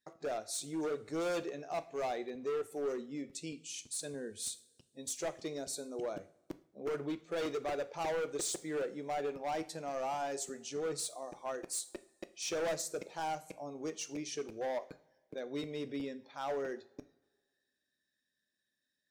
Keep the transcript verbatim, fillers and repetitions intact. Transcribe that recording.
us. You are good and upright, and therefore you teach sinners, instructing us in the way. And Lord, we pray that by the power of the Spirit, you might enlighten our eyes, rejoice our hearts, show us the path on which we should walk, that we may be empowered